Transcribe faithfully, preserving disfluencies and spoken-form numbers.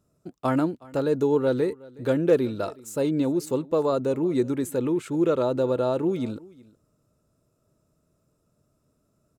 ಅಣಂ ತಲೆದೋರಲೆ ಗಂಡರಿಲ್ಲ ಸೈನ್ಯವು ಸ್ವಲ್ಪವಾದರೂ ಎದುರಿಸಲು ಶೂರರಾದವರಾರೂ ಇಲ್ಲ.